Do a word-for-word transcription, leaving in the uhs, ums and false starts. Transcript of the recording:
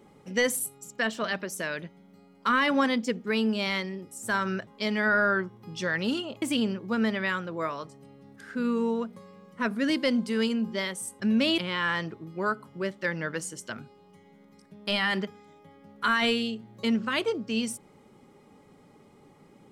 This special episode, I wanted to bring in some inner journey, amazing women around the world who have really been doing this amazing and work with their nervous system. And I invited these